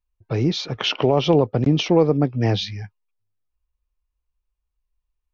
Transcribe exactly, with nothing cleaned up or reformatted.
país exclosa la península de Magnèsia.